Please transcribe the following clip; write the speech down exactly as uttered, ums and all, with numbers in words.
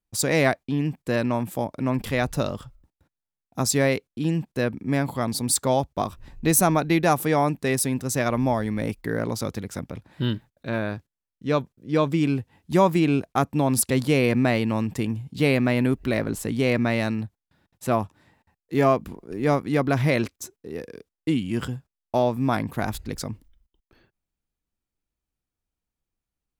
så är jag inte någon, for, någon kreatör. Alltså jag är inte människan som skapar. Det är samma, det är därför jag inte är så intresserad av Mario Maker eller så till exempel. Mm. Uh, jag, jag, vill, jag vill att någon ska ge mig någonting. Ge mig en upplevelse. Ge mig en... Så. Jag, jag, jag blir helt uh, yr av Minecraft liksom.